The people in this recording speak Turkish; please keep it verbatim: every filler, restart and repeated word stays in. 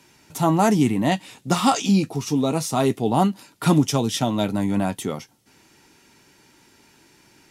Tanlar yerine daha iyi koşullara sahip olan kamu çalışanlarına yöneltiyor.